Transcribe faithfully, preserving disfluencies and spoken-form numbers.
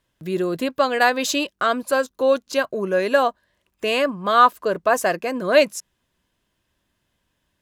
विरोधी पंगडाविशीं आमचो कोच जें उलयलो तें माफ करपासारकें न्हयच.